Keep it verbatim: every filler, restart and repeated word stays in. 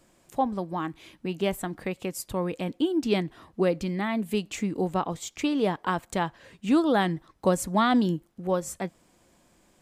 Formula One, we get some cricket story, and Indian were denied victory over Australia after Yulan Goswami was a